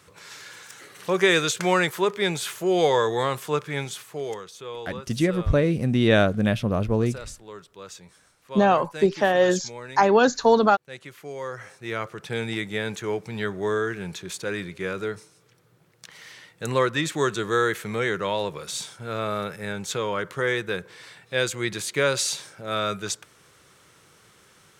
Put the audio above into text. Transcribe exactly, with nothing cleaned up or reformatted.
Okay, this morning, Philippians four. We're on Philippians four. So uh, did you ever uh, play in the uh, the National Dodgeball League? Let's ask the Lord's blessing. Father, no, because I was told about... Thank you for the opportunity again to open your word and to study together. And Lord, these words are very familiar to all of us. Uh, and so I pray that as we discuss uh, this